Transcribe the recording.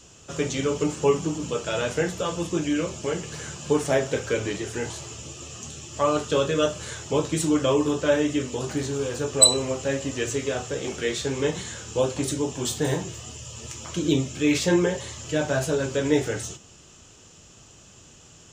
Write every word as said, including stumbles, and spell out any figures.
आपका zero point four to बता रहा है फ्रेंड्स, तो आप उसको जीरो पॉइंट फोर फाइव तक कर दीजिए फ्रेंड्स। और चौथी बात, बहुत किसी को डाउट होता है कि बहुत किसी को ऐसा प्रॉब्लम होता है कि जैसे कि आपका इम्प्रेशन में बहुत किसी को पूछते हैं कि इम्प्रेशन में क्या पैसा लगता है। नहीं फ्रेंड्स,